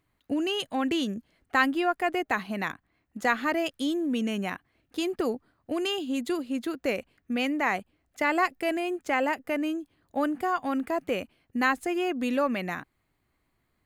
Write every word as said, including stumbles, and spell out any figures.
ᱩᱱᱤ ᱚᱸᱰᱮᱧ ᱛᱟᱺᱜᱤᱣᱟᱠᱟᱫᱮ ᱛᱟᱦᱮᱱᱟ ᱡᱟᱦᱟᱸᱨᱮ ᱤᱧ ᱢᱤᱱᱟᱹᱧᱟ ᱠᱤᱱᱛᱩ ᱩᱱᱤ ᱦᱤᱡᱩᱜ ᱦᱤᱡᱩᱜ ᱛᱮ ᱢᱮᱱᱫᱟᱭ ᱪᱟᱞᱟᱜ ᱠᱟᱹᱱᱟᱹᱧ ᱪᱟᱞᱟᱜ ᱠᱟᱹᱱᱟᱹᱧ ᱚᱱᱠᱟ ᱚᱱᱠᱟ ᱛᱮ ᱱᱟᱥᱮᱭᱮ ᱵᱤᱞᱚᱢ ᱮᱱᱟ ᱾